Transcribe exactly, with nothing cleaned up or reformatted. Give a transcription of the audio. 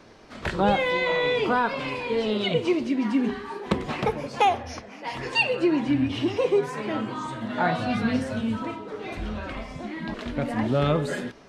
Quack. Quack. Jimmy, Jimmy, Jimmy, Jimmy. Jimmy, Jimmy, Jimmy. Alright, excuse me, excuse me. Got some loves.